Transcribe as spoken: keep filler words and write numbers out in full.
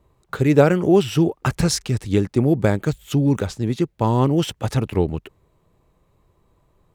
خریدارن اوس زو اتھس کیتھ ییٚلہ تمو بینکس ژوٗر گژھنہٕ وز پان اوس پتھر تروومت۔